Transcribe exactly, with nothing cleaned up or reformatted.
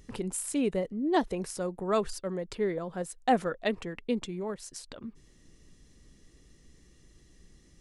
I can see that nothing so gross or material has ever entered into your system.